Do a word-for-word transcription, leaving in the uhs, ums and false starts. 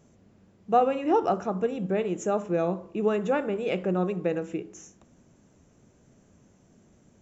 but when you help a company brand itself well it will enjoy many economic benefits